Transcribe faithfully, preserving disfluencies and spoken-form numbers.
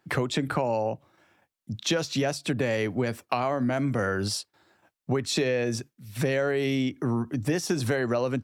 coaching call just yesterday with our members, which is very, this is very relevant